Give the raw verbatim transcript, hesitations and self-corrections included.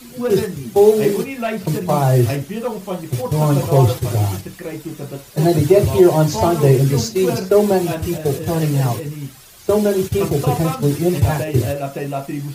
comprised drawing close to God. And then to get here on Sunday and to see so many people turning out, so many people potentially impacted